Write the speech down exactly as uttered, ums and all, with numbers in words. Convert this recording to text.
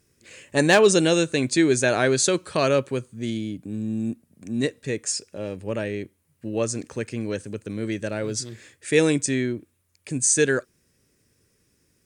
And that was another thing, too, is that I was so caught up with the n- nitpicks of what I wasn't clicking with with the movie that I was mm-hmm. failing to consider